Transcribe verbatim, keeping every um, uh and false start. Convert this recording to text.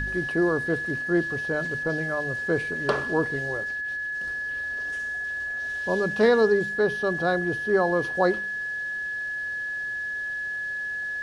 fifty-two or fifty-three percent, depending on the fish that you're working with. On the tail of these fish, sometimes you see all this white